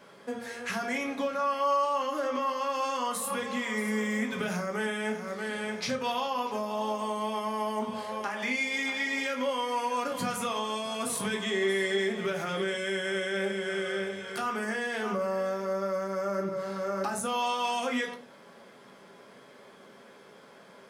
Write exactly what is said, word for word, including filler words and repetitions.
همین گناه ماست بگید به همه که بابام علی مرتضاست بگید به همه غم من عزای